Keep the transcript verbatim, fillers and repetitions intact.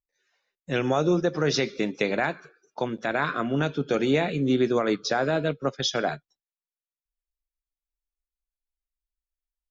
El mòdul de projecte integrat comptarà amb una tutoria individualitzada del professorat.